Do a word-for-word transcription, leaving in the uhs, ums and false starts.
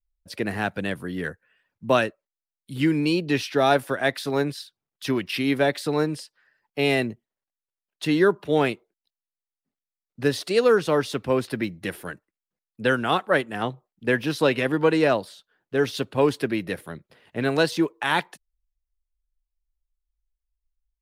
It's going to happen every year. But you need to strive for excellence to achieve excellence. And to your point, the Steelers are supposed to be different. They're not right now. They're just like everybody else. They're supposed to be different. And unless you act